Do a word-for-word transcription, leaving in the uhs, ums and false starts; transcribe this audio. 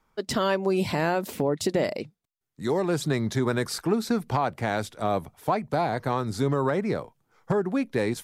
the time we have for today. You're listening to an exclusive podcast of Fight Back on Zoomer Radio. Heard weekdays